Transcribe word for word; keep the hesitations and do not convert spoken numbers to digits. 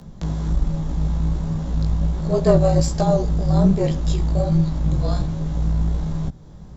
кодовая стал ламбер тикон два.